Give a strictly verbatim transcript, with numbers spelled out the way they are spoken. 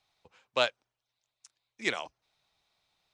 But, you know,